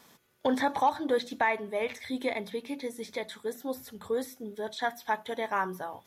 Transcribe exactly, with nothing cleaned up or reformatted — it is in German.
Unterbrochen durch die beiden Weltkriege entwickelte sich der Tourismus zum größten Wirtschaftsfaktor der Ramsau.